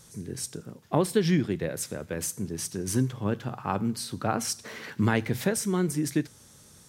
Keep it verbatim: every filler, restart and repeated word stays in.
Liste. Aus der Jury der S W R-Bestenliste sind heute Abend zu Gast Maike Fessmann, sie ist